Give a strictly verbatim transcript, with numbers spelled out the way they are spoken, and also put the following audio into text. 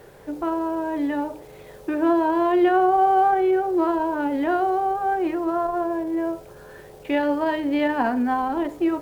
Yuvarlo, yuvarlo, yuvarlo, yuvarlo, čia lazdiena,